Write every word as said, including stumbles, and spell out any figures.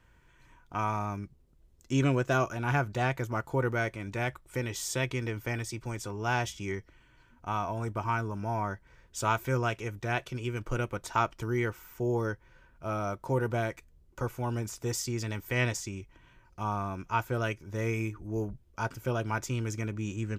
Um, even without, and I have Dak as my quarterback, and Dak finished second in fantasy points of last year, uh, only behind Lamar. So I feel like if Dak can even put up a top three or four uh, quarterback performance this season in fantasy, um, I feel like they will. I feel like my team is going to be even